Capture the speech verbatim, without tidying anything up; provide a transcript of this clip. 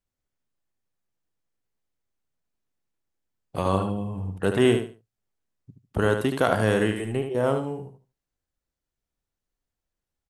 Oh, berarti berarti Kak Heri ini yang